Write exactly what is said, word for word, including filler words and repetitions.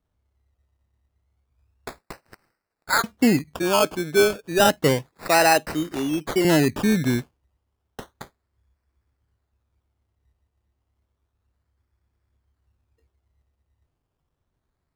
Ápù tí wọ́n ti gé yàtọ̀ sára ti èyí tí wọn ò tíì gé.